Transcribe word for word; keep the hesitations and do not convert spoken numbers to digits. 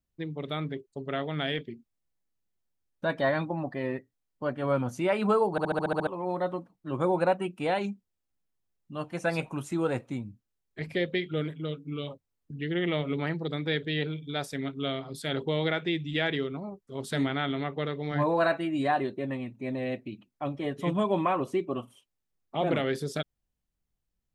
importante, comparado con la Epic. O sea, que hagan como que, porque bueno, si hay juegos, gratis- los juegos gratis que hay, no es que sean exclusivos de Steam. Es que Epic, lo, lo, lo- yo creo que lo, lo más importante de Epic es la semana, o sea, el juego gratis diario, ¿no? O Sí, semanal, no me acuerdo cómo un es. juego gratis diario tienen, tiene Epic. Aunque son Y- juegos malos, sí, pero ah, pero a bueno, veces sale.